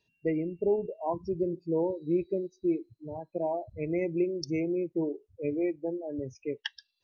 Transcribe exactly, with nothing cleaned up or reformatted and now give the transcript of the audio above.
The improved oxygen flow weakens the Makra, enabling Jamie to evade them and escape.